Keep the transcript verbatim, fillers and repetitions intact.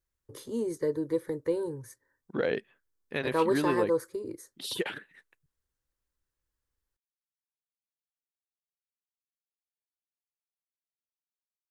keys that do different things. Right. And Like I if you wish I really had like, those keys. yeah,